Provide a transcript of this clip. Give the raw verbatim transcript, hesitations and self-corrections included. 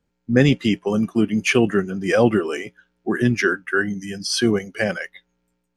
Many people, including children and the elderly, were injured during the ensuing panic.